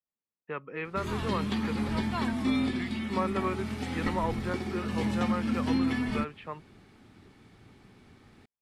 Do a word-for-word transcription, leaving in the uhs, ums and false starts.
Ya evden ne zaman çıkarım? Ee, büyük ihtimalle böyle yanıma alacaktı, alacağım her şeyi alırım. Güzel bir çanta